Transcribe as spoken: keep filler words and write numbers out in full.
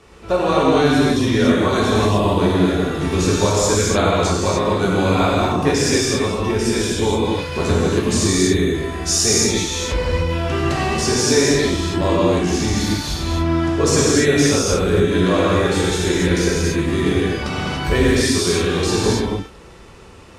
Está no ar mais um dia, mais uma nova manhã, e você pode celebrar, você pode comemorar, porque é sexta, não porque é sextou, mas é porque você sente. Você sente, logo existe. Você pensa também melhor em a sua experiência de viver. É isso mesmo, você